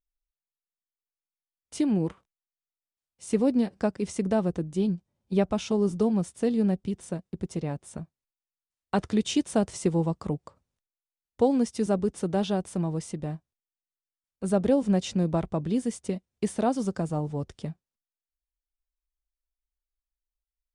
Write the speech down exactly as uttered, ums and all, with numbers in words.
Тимур. Сегодня, как и всегда в этот день, я пошел из дома с целью напиться и потеряться. Отключиться от всего вокруг. Полностью забыться даже от самого себя. Забрел в ночной бар поблизости и сразу заказал водки.